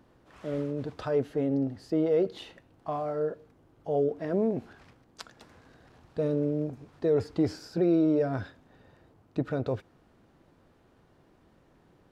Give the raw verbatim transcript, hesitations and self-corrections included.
and type in C H R O M. Then there's these three uh, different options.